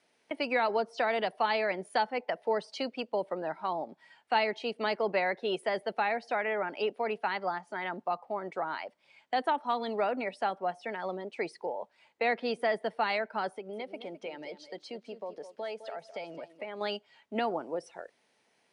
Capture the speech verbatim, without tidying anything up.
To figure out what started a fire in Suffolk that forced two people from their home. Fire Chief Michael Barraquis says the fire started around eight forty-five last night on Buckhorn Drive. That's off Holland Road near Southwestern Elementary School. Barraquis says the fire caused significant damage. The two people displaced are staying with family. No one was hurt.